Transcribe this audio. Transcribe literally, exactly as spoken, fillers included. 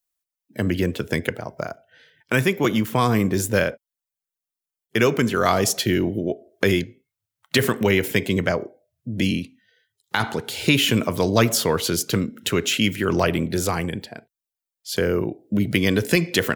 and begin to think about that. And I think what you find is that it opens your eyes to a different way of thinking about the application of the light sources to, to achieve your lighting design intent. So we begin to think differently.